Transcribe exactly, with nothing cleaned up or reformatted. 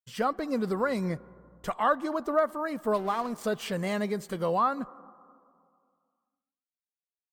jumping into the ring to argue with the referee for allowing such shenanigans to go on.